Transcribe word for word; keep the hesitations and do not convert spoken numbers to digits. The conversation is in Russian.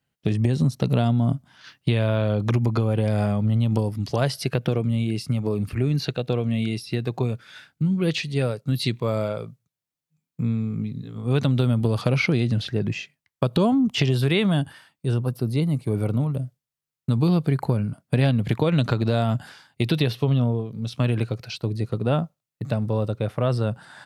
То есть без Инстаграма. Я, грубо говоря, у меня не было власти, которая у меня есть, не было инфлюенса, который у меня есть. Я такой, ну, блядь, что делать? Ну, типа, в этом доме было хорошо, едем в следующий. Потом, через время, я заплатил денег, его вернули. Но было прикольно. Реально прикольно, когда... И тут я вспомнил, мы смотрели как-то «Что, где, когда», и там была такая фраза